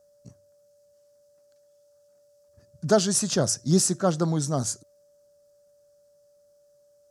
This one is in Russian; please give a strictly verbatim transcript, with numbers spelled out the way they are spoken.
Даже сейчас, если каждому из нас